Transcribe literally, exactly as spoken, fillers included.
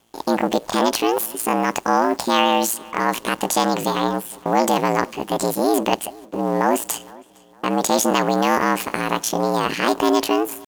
incubate penetrance, so not all carriers of pathogenic variants will develop the disease, but most uh, mutations that we know of are actually uh, high penetrance.